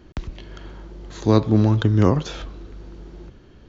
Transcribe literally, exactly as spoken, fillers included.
влад бумага мертв